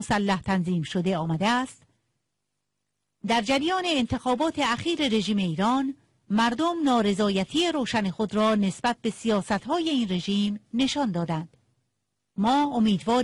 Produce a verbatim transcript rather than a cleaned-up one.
مسلح تنظیم شده آمده است در جریان انتخابات اخیر رژیم ایران مردم نارضایتی روشن خود را نسبت به سیاست‌های این رژیم نشان دادند. ما امیدواریم